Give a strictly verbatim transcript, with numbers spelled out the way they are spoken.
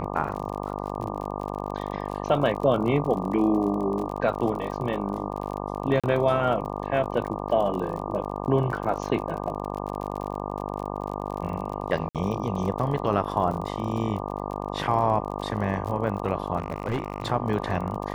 ต่างๆสมัยก่อนนี้ผมดูการ์ตูน X-Men เรียกได้ว่าแทบจะทุกตอนเลยแบบรุ่นคลาสสิกนะครับอืมอย่างนี้อย่างนี้ต้องมีตัวละครที่ชอบใช่ไหมว่าเป็นตัวละครแบบเฮ้ยชอบมิวแทน